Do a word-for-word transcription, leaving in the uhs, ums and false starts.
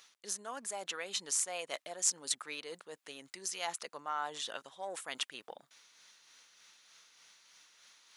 It is no exaggeration to say that Edison was greeted with the enthusiastic homage of the whole French people.